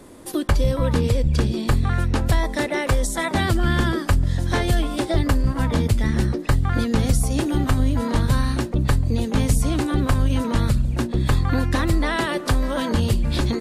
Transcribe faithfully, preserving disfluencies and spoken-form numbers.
Ute urete bakadare sadama ayo yigan odeta nimesi mama wima nimesi mama wima mukanda tungoni